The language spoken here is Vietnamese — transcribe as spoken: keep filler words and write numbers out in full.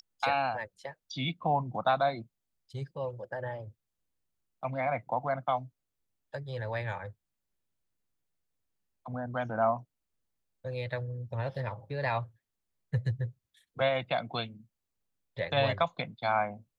Chắc À, là chắc. trí khôn của ta đây. Trí khôn của ta đây. Ông nghe cái này có quen không? Tất nhiên là quen rồi. Ông nghe quen từ đâu? Tôi nghe trong toàn lớp tôi học chứ ở đâu. B. Trạng Quỳnh. C. Trạng Quỳnh. Cốc Kiện Trài.